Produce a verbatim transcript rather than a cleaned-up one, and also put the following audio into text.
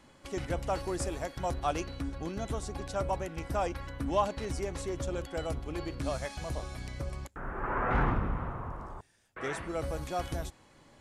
গ্ৰেপ্তাৰ কৰিছিল হেকমত আলীক উন্নত চিকিৎসাৰ বাবে নিশাই গুৱাহাটীৰ জি এম চি এইচলৈ প্ৰেৰণ গুলিবিদ্ধ হেকমতক তেজপুৰৰ পঞ্জাব